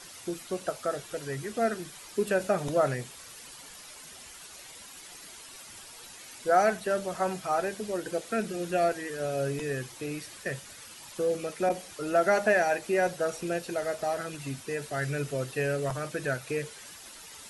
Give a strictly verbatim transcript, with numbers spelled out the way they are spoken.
कुछ तो टक्कर टक्कर देगी, पर कुछ ऐसा हुआ नहीं यार। जब हम हारे थे वर्ल्ड कप में दो हजार ये तेईस में, तो मतलब लगा था यार कि यार दस मैच लगातार हम जीते, फाइनल पहुंचे, वहां पे जाके